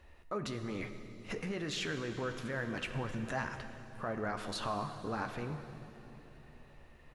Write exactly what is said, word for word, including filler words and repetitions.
Oh dear me, it is surely worth very much more than that, cried Raffles Haw, laughing.